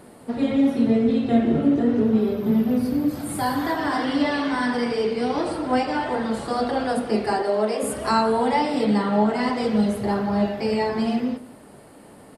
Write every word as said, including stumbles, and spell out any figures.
Aquel y bendita el fruto de tu vientre, Jesús. Santa María, Madre de Dios, ruega por nosotros los pecadores, ahora y en la hora de nuestra muerte. Amén.